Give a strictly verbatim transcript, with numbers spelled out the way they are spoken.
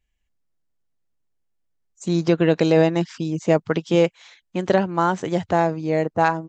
Sí, yo creo que le beneficia porque mientras más ella está abierta